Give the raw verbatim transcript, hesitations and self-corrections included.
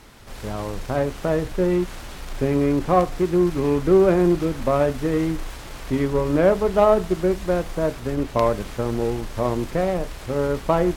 Shall pass by state, singing cock-a-doodle-doo and goodbye Jay. She will never dodge a brickbat that's been parted from old Tom Cat. Her fight